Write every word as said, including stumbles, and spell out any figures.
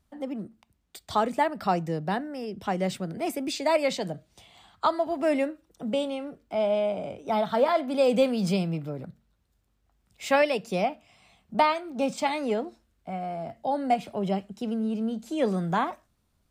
ne bileyim tarihler mi kaydı, ben mi paylaşmadım, neyse bir şeyler yaşadım. Ama bu bölüm benim e, yani hayal bile edemeyeceğim bir bölüm. Şöyle ki ben geçen yıl e, on beş Ocak iki bin yirmi iki yılında